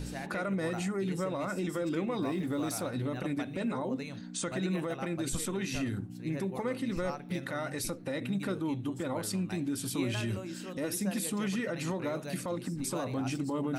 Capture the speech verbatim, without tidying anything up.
O cara médio, ele vai lá, ele vai ler uma lei, ele vai ler, sei lá, ele vai aprender penal, só que ele não vai aprender sociologia. Então, como é que ele vai aplicar essa técnica do, do penal sem entender sociologia? É assim que surge advogado que fala que, sei lá, bandido bom é bandido